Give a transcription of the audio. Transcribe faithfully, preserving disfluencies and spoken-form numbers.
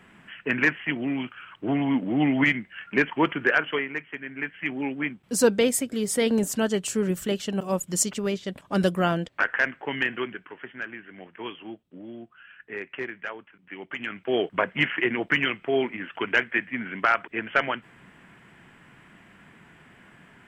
and let's see who who will win. Let's go to the actual election and let's see who will win. So basically you're saying it's not a true reflection of the situation on the ground. I can't comment on the professionalism of those who, who uh, carried out the opinion poll. But if an opinion poll is conducted in Zimbabwe and someone